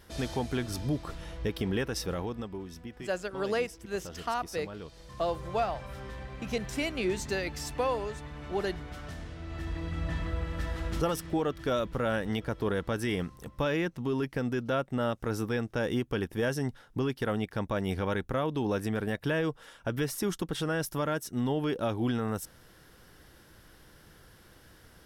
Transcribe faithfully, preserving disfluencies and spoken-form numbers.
Комплекс Бук, яким летась, верагодна, быў збіты as it relates to this topic of wealth. He continues to expose what a Зараз коротка пра некаторыя падзеі. Паэт, былы кандыдат на прэзідэнта і палітвязень, былы кіраўнік кампаніі «Гавары праўду» Владзімір Някляеў абвясціў, што пачынае ствараць новы агульнанацыянальны